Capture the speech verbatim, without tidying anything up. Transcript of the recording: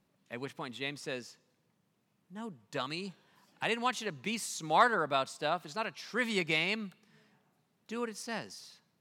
At which point James says, no, dummy. I didn't want you to be smarter about stuff. It's not a trivia game. Do what it says.